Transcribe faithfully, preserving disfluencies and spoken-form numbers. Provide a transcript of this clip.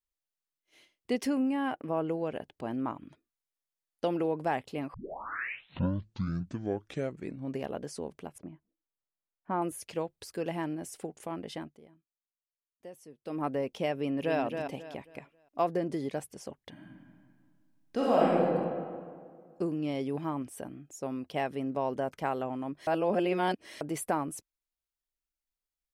Det tunga var låret på en man. De låg verkligen för att det inte var Kevin hon delade sovplats med. Hans kropp skulle hennes fortfarande känt igen. Dessutom hade Kevin röd, röd täckjacka av den dyraste sorten. Då var det unge Johansen, som Kevin valde att kalla honom. Hallå, höll man distans.